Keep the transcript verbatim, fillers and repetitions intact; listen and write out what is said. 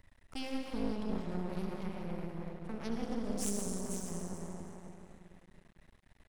Clear cold water ran at her from under the loose stones.